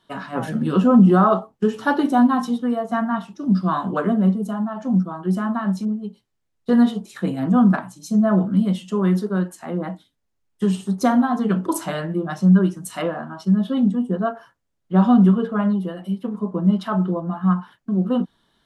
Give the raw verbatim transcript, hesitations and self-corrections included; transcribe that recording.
还有什么？有的时候你就要，就是他对加拿大，其实对加拿大是重创，我认为对加拿大重创，对加拿大的经济真的是很严重的打击。现在我们也是周围这个裁员，就是加拿大这种不裁员的地方，现在都已经裁员了。现在，所以你就觉得，然后你就会突然就觉得，哎，这不和国内差不多吗？哈，那我为